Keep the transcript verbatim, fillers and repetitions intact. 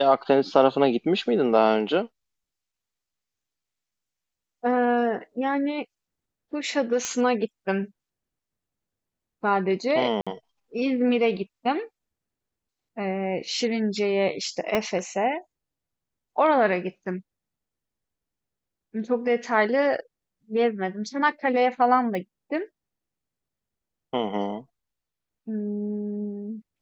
E, Akdeniz tarafına gitmiş miydin daha önce? Ee, yani Kuşadası'na gittim sadece. Hmm. İzmir'e gittim. Ee, Şirince'ye, işte Efes'e. Oralara gittim. Çok detaylı gezmedim. Çanakkale'ye falan da gittim. Hı hı. Hmm,